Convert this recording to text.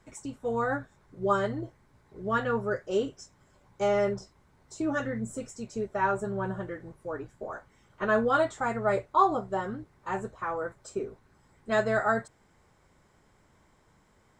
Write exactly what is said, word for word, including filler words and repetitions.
sixty-four, one, one over eight, and two hundred sixty-two thousand one hundred forty-four. And I want to try to write all of them as a power of two. Now there are